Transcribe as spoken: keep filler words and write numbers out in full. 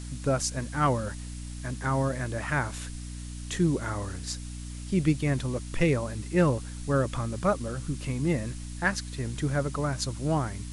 thus an hour, an hour and a half, two hours. He began to look pale and ill, whereupon the butler, who came in, asked him to have a glass of wine,